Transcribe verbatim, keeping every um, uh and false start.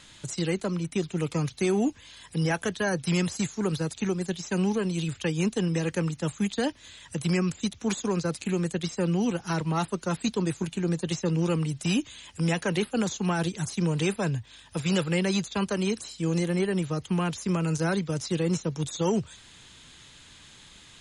Tsiray tamin'ny telo tolakandro teo, niakatra dimy amby sivifolo amby zato kilometatra isan'ora ny rivotra entiny miaraka amin'ny tafohitra, dimy amby fitopolo sy roanjato kilometatra isan'ora ary mahafaka fito amby folo kilometatra isan'ora amin'ny dy, miaka-ndrefana somary atsimo andrefana. Vinavinaina hiditra an-tanety, eo anelanelany Vatomandry sy Mananjary Batsiray ny sabotsy zao.